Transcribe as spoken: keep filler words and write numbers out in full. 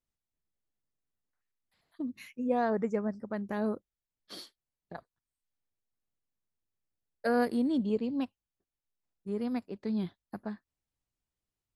Iya, udah zaman kapan tahu. Eh ini di remake, di remake itunya apa?